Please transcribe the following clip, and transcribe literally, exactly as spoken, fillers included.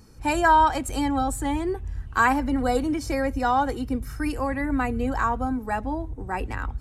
Hey y'all, it's Ann Wilson. I have been waiting to share with y'all that you can pre-order my new album, Rebel, right now.